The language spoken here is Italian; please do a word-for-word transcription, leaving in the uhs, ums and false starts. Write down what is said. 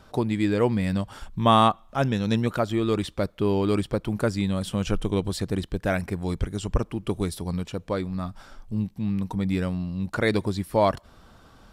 condividere o meno, ma almeno nel mio caso io lo rispetto, lo rispetto un casino e sono certo che lo possiate rispettare anche voi, perché soprattutto questo, quando c'è poi una, un, un, come dire, un credo così forte